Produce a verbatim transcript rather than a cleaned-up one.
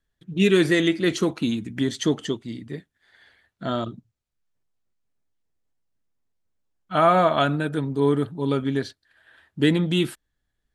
Bir özellikle çok iyiydi. Bir çok çok iyiydi. Aa, aa, anladım, doğru olabilir. Benim bir